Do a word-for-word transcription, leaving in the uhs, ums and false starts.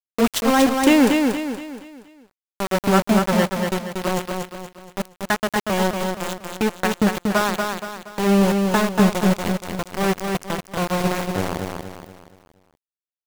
What shall I do?